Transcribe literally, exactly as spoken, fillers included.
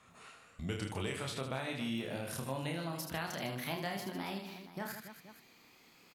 Met de collega's daarbij die uh, gewoon Nederlands praten en geen Duits met mij. Ja.